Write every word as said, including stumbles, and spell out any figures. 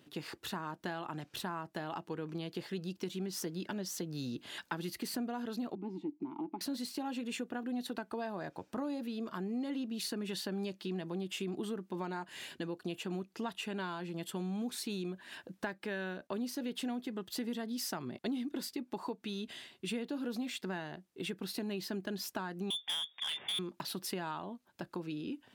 těch přátel a nepřátel a podobně, těch lidí, kteří mi sedí a nesedí. A vždycky jsem byla hrozně obezřetná. Ale pak jsem zjistila, že když opravdu něco takového jako projevím a nelíbí se mi, že jsem někým nebo něčím uzurpovaná nebo k něčemu tlačená, že něco musím, tak uh, oni se většinou ti blbci vyřadí sami. Oni prostě pochopí, že je to hrozně štvé, že prostě nejsem ten stádní asociál takový